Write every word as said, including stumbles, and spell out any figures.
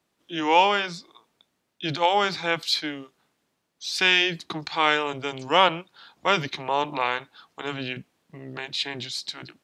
you always you'd always have to save, compile, and then run by the command line whenever you made changes to the